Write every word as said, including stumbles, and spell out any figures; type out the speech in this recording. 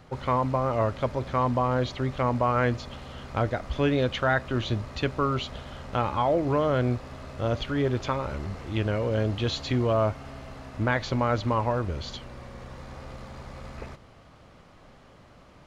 combine or a couple of combines, three combines. I've got plenty of tractors and tippers. Uh, I'll run uh, three at a time, you know, and just to uh, maximize my harvest.